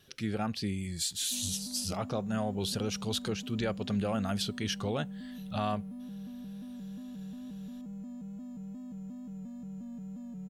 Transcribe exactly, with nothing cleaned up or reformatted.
v rámci základného alebo stredoškolského štúdia a potom ďalej na vysokej škole. A